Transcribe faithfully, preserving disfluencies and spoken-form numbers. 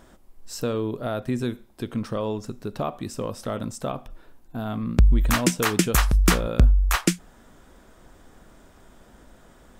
So uh, these are the controls at the top. You saw start and stop. Um, we can also adjust the